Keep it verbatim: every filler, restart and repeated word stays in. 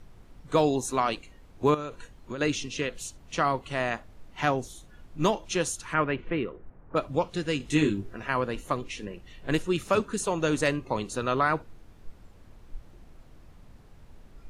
goals like work, relationships, childcare, health, not just how they feel, but what do they do and how are they functioning. And if we focus on those endpoints and allow